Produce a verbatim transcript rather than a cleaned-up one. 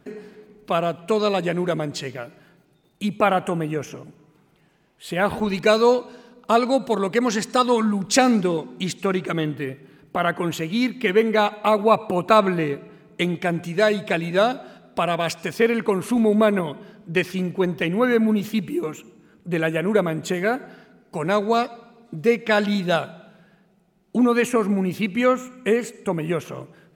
para toda la llanura manchega y para Tomelloso. Se ha adjudicado algo por lo que hemos estado luchando históricamente, para conseguir que venga agua potable en cantidad y calidad para abastecer el consumo humano de cincuenta y nueve municipios de la llanura manchega con agua de calidad. Uno de esos municipios es Tomelloso.